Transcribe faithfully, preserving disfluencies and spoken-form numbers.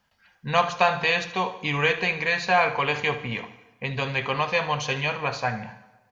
No obstante esto, Irureta ingresa al Colegio Pío, en donde conoce a Monseñor Lasagna.